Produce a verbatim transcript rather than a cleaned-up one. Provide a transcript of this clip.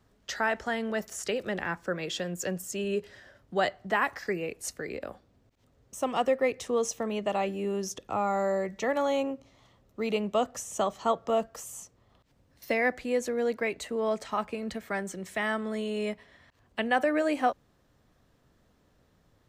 Try playing with statement affirmations and see what that creates for you. Some other great tools for me that I used are journaling, reading books, self-help books. Therapy is a really great tool, talking to friends and family. Another really helpful